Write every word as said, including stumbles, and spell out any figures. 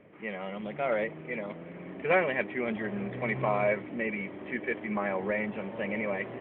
you know, and I'm like, all right, you know, because I only have two hundred twenty-five, maybe two hundred fifty mile range on the thing anyway.